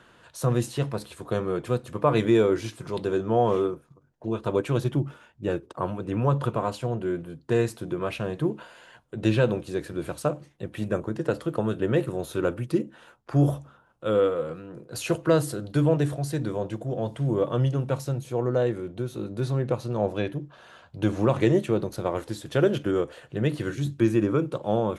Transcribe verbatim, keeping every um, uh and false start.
s'investir parce qu'il faut quand même, euh, tu vois, tu peux pas arriver euh, juste le jour d'événement, euh, courir ta voiture et c'est tout. Il y a un mois- des mois de préparation, de, de tests, de machin et tout. Déjà, donc, ils acceptent de faire ça. Et puis, d'un côté, tu as ce truc en mode les mecs vont se la buter pour, euh, sur place, devant des Français, devant du coup, en tout, euh, un million de personnes sur le live, deux cent mille personnes en vrai et tout, de vouloir gagner, tu vois. Donc, ça va rajouter ce challenge de euh, les mecs qui veulent juste baiser l'event en,